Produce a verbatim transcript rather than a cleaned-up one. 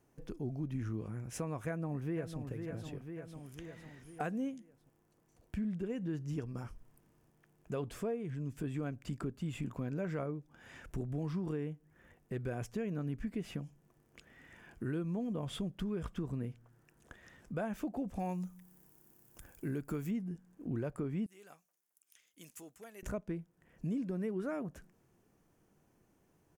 au goût du jour, hein, sans rien enlever rien à son texte, bien sûr. Année puldrée de se dire main. D'autrefois, nous faisions un petit cotis sur le coin de la Jaou pour bonjourer. Eh bien, à cette heure, il n'en est plus question. Le monde en son tout est retourné. Ben, il faut comprendre. Le Covid, ou la Covid, est là. Il ne faut point l'attraper, ni le donner aux autres.